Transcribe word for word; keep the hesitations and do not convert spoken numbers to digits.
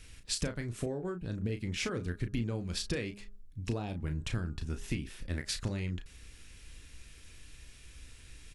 Stepping forward and making sure there could be no mistake, Gladwin turned to the thief and exclaimed,